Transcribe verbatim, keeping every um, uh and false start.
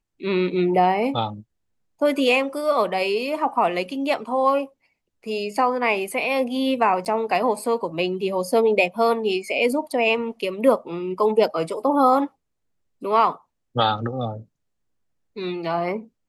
Ừ, ừ, đấy. Vâng. Thôi thì em cứ ở đấy học hỏi lấy kinh nghiệm thôi. Thì sau này sẽ ghi vào trong cái hồ sơ của mình, thì hồ sơ mình đẹp hơn thì sẽ giúp cho em kiếm được ừ, công việc ở chỗ tốt hơn, đúng không? Vâng, đúng rồi. Ừ, đấy.